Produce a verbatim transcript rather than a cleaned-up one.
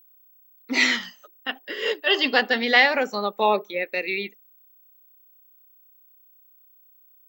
Però cinquantamila euro sono pochi, eh, per i